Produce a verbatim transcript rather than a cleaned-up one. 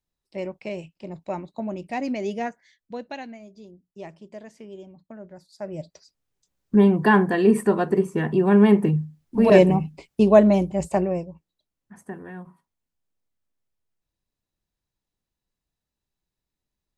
Espero que, que nos podamos comunicar y me digas, voy para Medellín y aquí te recibiremos con los brazos abiertos. Me encanta, listo, Patricia. Igualmente, Bueno, cuídate. igualmente, hasta luego. Hasta luego.